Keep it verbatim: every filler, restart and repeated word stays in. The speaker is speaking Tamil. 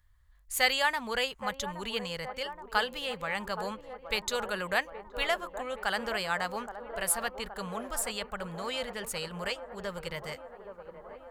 சரியான முறை மற்றும் உரிய நேரத்தில் கல்வியை வழங்கவும், பெற்றோர்களுடன் பிளவுக்குழு கலந்துரையாடவும் பிரசவத்திற்கு முன்பு செய்யப்படும் நோயறிதல் செயல்முறை உதவுகிறது.